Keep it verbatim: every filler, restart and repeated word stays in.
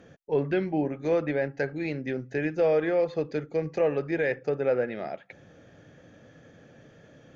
Oldenburgo diventa quindi un territorio sotto il controllo diretto della Danimarca.